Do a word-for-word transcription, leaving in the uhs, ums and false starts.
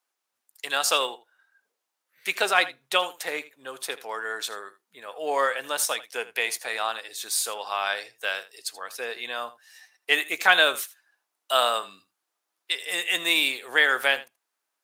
You know, so because I don't take no tip orders or, you know, or unless like the base pay on it is just so high that it's worth it, you know, it, it kind of, um, in, in the rare event